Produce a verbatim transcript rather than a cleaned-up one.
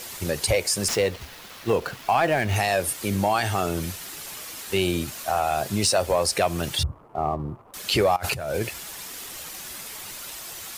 him a text and said, look, I don't have in my home the uh, New South Wales government um, Q R code.